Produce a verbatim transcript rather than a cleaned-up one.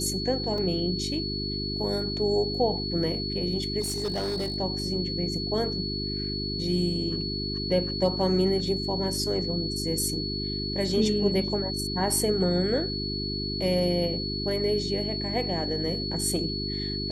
assim, tanto a mente quanto o corpo, né? Porque a gente precisa dar um detoxinho de vez em quando de, de dopamina de informações, vamos dizer assim, para a gente poder Isso. começar a semana é, com a energia recarregada, né? Assim,